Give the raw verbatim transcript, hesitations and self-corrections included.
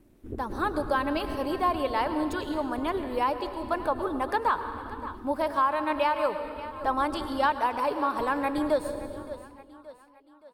तव्हां दुकान में ख़रीदारीअ लाइ मुंहिंजो इहो मञल रिआयती कूपन क़बूल न कंदा? मूंखे खार न ॾियारियो। तव्हांजी इहा ॾाढाई मां हलण न ॾींदुसि।